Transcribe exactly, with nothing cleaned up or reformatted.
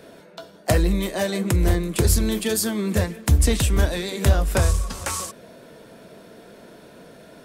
Əlini əlimdən, gözünü gözümdən çəkmə ey afət.